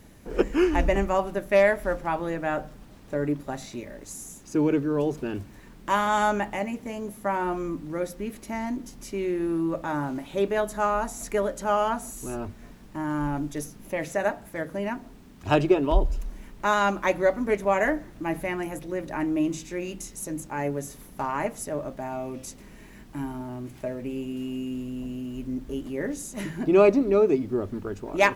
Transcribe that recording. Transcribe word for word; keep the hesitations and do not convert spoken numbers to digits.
I've been involved with the fair for probably about thirty plus years. So what have your roles been? Um, anything from roast beef tent to um, hay bale toss, skillet toss. Wow. Um, just fair setup, fair cleanup. How'd you get involved? Um, I grew up in Bridgewater. My family has lived on Main Street since I was five, so about um, thirty-eight years. You know, I didn't know that you grew up in Bridgewater. Yeah,